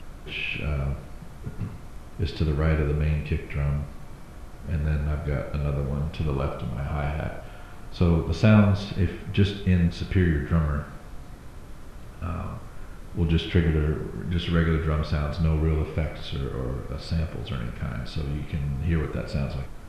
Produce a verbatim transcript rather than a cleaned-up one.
which uh, is to the right of the main kick drum, and then I've got another one to the left of my hi-hat. So the sounds, if just in Superior Drummer, uh, will just trigger the, just regular drum sounds, no real effects or, or uh, samples or any kind, so you can hear what that sounds like.